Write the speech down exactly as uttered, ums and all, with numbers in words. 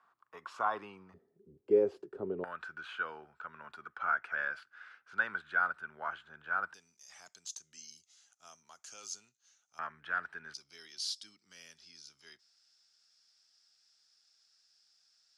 exciting guest coming on to the show, coming on to the podcast. His name is Jonathan Washington. Jonathan happens to be um, my cousin. Um, Jonathan is a very astute man. He's a very